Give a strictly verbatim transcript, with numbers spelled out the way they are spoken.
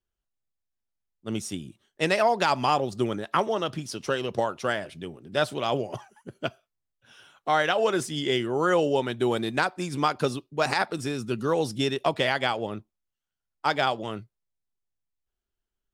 Let me see. And they all got models doing it. I want a piece of Trailer Park Trash doing it. That's what I want. All right, I want to see a real woman doing it. Not these, because what happens is the girls get it. Okay, I got one. I got one.